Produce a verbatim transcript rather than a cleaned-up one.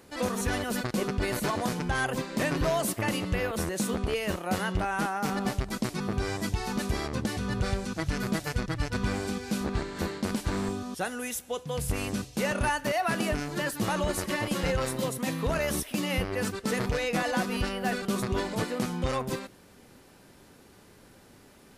catorce años empezó a montar en los caripeos de su tierra natal. San Luis Potosí, tierra de valientes, pa' los caribeos los mejores jinetes. Se juega la vida en los lomos de un toro